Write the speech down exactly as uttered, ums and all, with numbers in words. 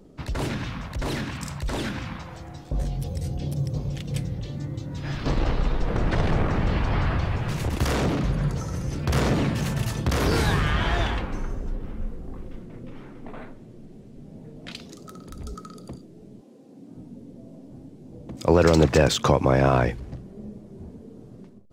A letter on the desk caught my eye.